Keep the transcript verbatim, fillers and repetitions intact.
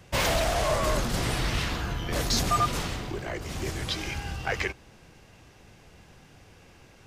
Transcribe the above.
Next, when I need energy, I can